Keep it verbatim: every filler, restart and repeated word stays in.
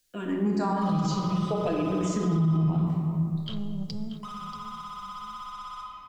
Böyle müdahale için bir sopa gibi bir şey bulunmalı.